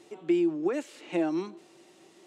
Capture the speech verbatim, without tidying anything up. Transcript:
be with him